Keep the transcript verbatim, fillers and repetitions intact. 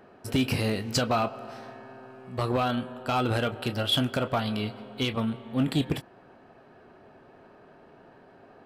नज़दीक है जब आप भगवान काल भैरव के दर्शन कर पाएंगे एवं उनकी